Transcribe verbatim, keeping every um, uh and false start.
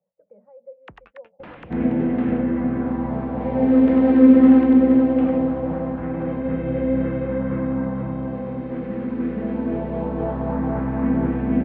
就给他一个预期之后。